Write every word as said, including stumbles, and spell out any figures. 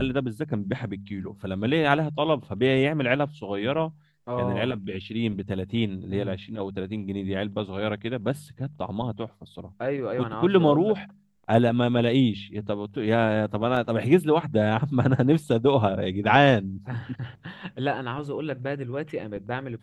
ده بالذات كان بيبيعها بالكيلو، فلما لقي عليها طلب فبيعمل علب صغيره. كان اه. العلب ب عشرين ب تلاتين، اللي هي ال مم. عشرين او تلاتين جنيه دي، علبه صغيره كده، بس كانت طعمها تحفه الصراحه. ايوه ايوه، كنت انا كل عاوز ما اقول اروح لك. الا ما ما الاقيش، يا طب قلت له- يا يا طب انا طب احجز لي واحده يا عم انا نفسي ادوقها يا جدعان. لا انا عاوز اقول لك بقى، دلوقتي انا بقيت بعمل